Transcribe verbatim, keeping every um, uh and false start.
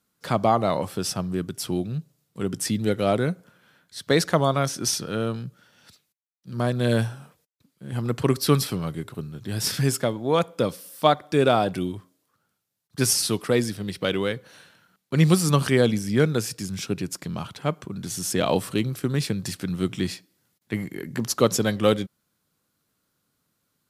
Cabana Office haben wir bezogen oder beziehen wir gerade. Space Cabanas ist ähm, meine, wir haben eine Produktionsfirma gegründet. Die heißt Space Cabana. What the fuck did I do? Das ist so crazy für mich, by the way. Und ich muss es noch realisieren, dass ich diesen Schritt jetzt gemacht habe. Und das ist sehr aufregend für mich. Und ich bin wirklich, da gibt es Gott sei Dank Leute,